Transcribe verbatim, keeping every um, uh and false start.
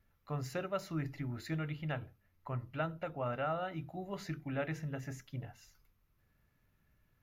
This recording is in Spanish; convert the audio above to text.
Conserva su distribución original, con planta cuadrada y cubos circulares en las esquinas.